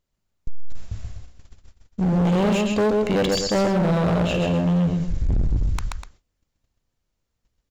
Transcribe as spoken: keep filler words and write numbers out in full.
между персонажами.